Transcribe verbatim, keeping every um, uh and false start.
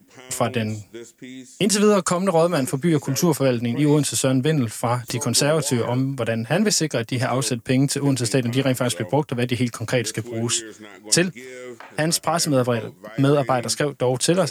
fra den indtil videre kommende rådmand for by- og kulturforvaltningen i Odense, Søren Windel fra De Konservative, om hvordan han vil sikre, at de her afsat penge til Odense Stadion, de rent faktisk bliver brugt, og hvad de helt konkret skal bruges til. Hans pressemedarbejder skrev dog til os,